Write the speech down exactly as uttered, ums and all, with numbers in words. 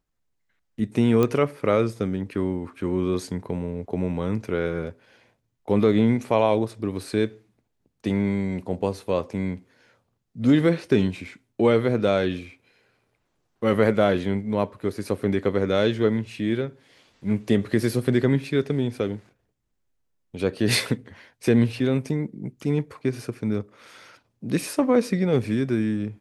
E tem outra frase também que eu, que eu uso assim como, como mantra, é quando alguém fala algo sobre você, tem, como posso falar, tem duas vertentes. Ou é verdade, ou é verdade, não há porque você se ofender com a verdade, ou é mentira, e não tem porque você se ofender com a mentira também, sabe? Já que se é mentira, não tem, não tem nem por que você se ofender. Deixa você só vai seguir na vida